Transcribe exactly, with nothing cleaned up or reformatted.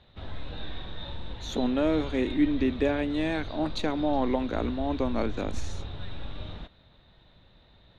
Son œuvre est une des dernières entièrement en langue allemande en Alsace.